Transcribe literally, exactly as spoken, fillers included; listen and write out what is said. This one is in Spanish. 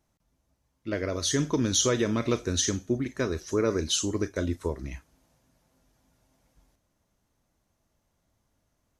La grabación comenzó a llamar la atención pública de fuera del sur de California.